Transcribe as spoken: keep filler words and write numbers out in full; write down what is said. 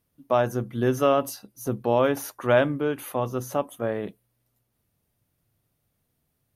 by the blizzard, the boy scrambled for the subway.